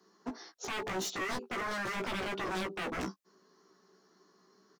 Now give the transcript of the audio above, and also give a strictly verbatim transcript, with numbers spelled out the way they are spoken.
fou construït per una manca de retornar al poble.